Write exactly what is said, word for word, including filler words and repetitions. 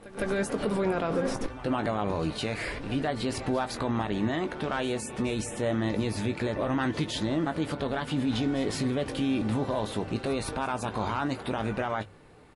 Tego jest to podwójna radość. Tu Magała Wojciech. Widać jest Puławską Marinę, która jest miejscem niezwykle romantycznym. Na tej fotografii widzimy sylwetki dwóch osób i to jest para zakochanych, która wybrała